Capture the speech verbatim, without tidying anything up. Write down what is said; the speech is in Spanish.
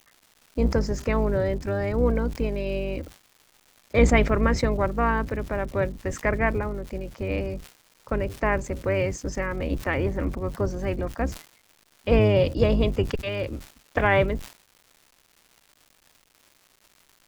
y entonces que uno dentro de uno tiene esa información guardada, pero para poder descargarla uno tiene que conectarse, pues, o sea, meditar y hacer un poco de cosas ahí locas. Eh, y hay gente que trae